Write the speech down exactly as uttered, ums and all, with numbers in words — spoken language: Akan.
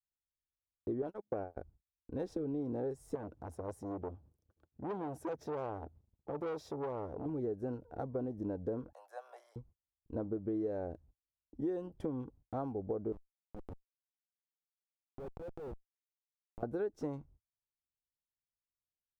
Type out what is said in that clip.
Ewia no pa na ehye oni nyinara sian asase yi do. Wonu nsakyere a odo hyew a no mu yedzen aba no gina dam ndzema yi na bebre ya yentum ambobodo. Adreche